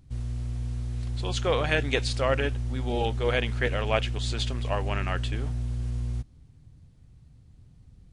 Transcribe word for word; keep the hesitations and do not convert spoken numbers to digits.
So let's go ahead and get started. We will go ahead and create our logical systems R one and R two.